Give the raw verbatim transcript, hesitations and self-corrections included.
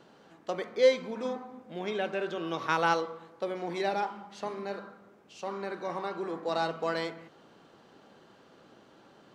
তবে এইগুলো মহিলাদের জন্য হালাল। তবে মহিলারা স্বর্ণের স্বর্ণের গহনাগুলো পরার পরে